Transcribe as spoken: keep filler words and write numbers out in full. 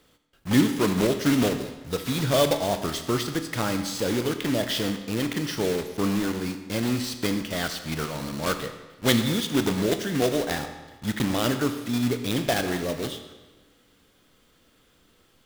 New from Moultrie Mobile, the Feed Hub offers first-of-its-kind cellular connection and control for nearly any spin cast feeder on the market. When used with the Moultrie Mobile app, you can monitor feed and battery levels,